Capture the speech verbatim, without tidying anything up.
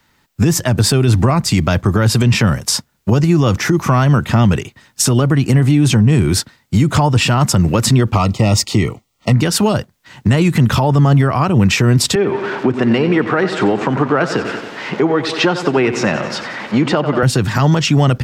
This episode is brought to you by Progressive Insurance. Whether you love true crime or comedy, celebrity interviews or news, you call the shots on what's in your podcast queue. And guess what? Now you can call them on your auto insurance too with the Name Your Price tool from Progressive. It works just the way it sounds. You tell Progressive how much you want to pay